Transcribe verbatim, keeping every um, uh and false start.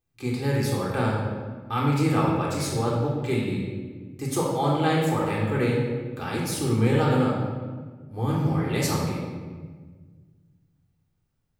कितल्या रिसॉर्टांत आमी जी रावपाची सुवात बूक केल्ली तिचो ऑनलायन फोट्यांकडेन कांयच सूरमेळ लागना. मन मोडलें सामकें.